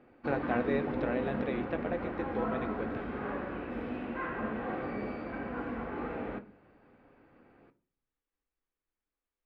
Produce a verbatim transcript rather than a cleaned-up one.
tratar de demostrar en la entrevista para que te tomen en cuenta.